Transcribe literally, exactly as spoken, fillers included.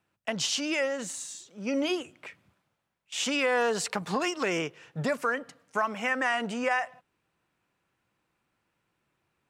And she is unique. She is completely different from him, and yet